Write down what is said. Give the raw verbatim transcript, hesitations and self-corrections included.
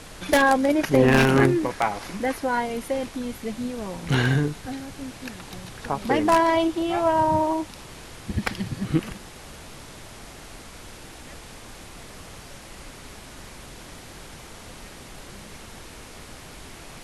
There are many things. Yeah. That's why I said he's the hero. Bye bye, hero.